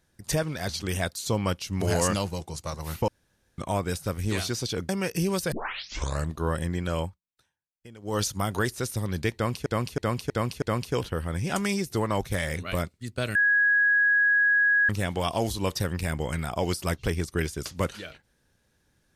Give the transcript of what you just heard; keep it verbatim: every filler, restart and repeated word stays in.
Tevin actually had so much more. He has no vocals, by the way. And all that stuff. He yeah. was just such a. I mean, he was a charm girl, and you know, in the worst, my great sister, honey, Dick, don't kill, don't kill, don't kill, don't kill, don't kill her, honey. He, I mean, he's doing okay, right. but he's better. Campbell, I always love Tevin Campbell, and I always like play his greatest hits, but. Yeah.